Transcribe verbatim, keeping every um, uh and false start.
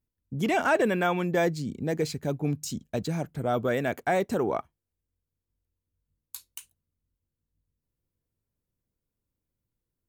Gidan adana namun daji na Gashaka-Gumti a jihar Taraba yana ƙayatarwa.